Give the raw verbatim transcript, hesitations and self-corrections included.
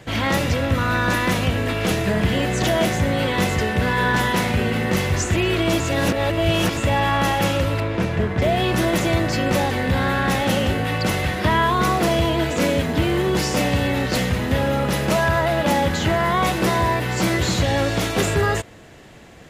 Hand in mine, the heat strikes me as divine. See this young ugly side, the day bleeds into the night. How is it you seem to know what I tried not to show? This must